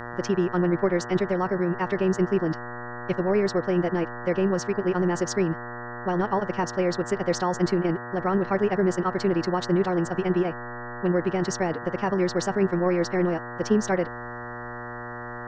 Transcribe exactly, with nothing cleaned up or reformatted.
the T V on when reporters entered their locker room after games in Cleveland. If the Warriors were playing that night, their game was frequently on the massive screen. While not all of the Cavs players would sit at their stalls and tune in, LeBron would hardly ever miss an opportunity to watch the new darlings of the N B A. When word began to spread that the Cavaliers were suffering from Warriors paranoia, the team started